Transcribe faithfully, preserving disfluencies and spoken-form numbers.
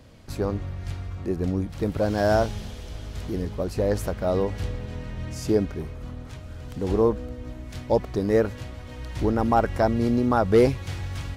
Desde muy temprana edad y en el cual se ha destacado siempre. Logró obtener una marca mínima B